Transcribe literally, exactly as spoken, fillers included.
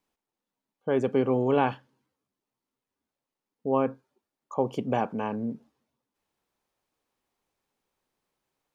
ใครจะไปรู้ล่ะว่าเขาคิดแบบนั้น